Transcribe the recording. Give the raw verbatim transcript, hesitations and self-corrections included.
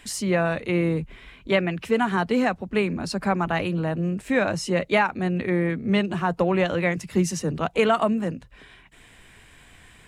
siger, øh, jamen kvinder har det her problem, og så kommer der en eller anden fyr og siger, ja, men øh, mænd har dårligere adgang til krisecentre, eller omvendt.